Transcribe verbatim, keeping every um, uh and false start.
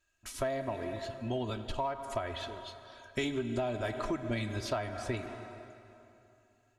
families more than typefaces, even though they could mean the same thing.